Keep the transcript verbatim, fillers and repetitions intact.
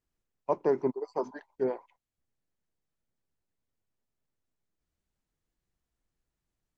حتى كنت لسه اديك.